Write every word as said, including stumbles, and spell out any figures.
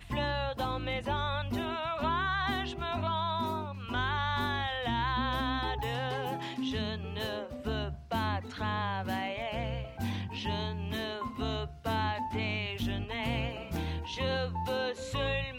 fleurs dans mes entourages me rend malade. Je ne veux pas travailler, je ne veux pas déjeuner, je veux seulement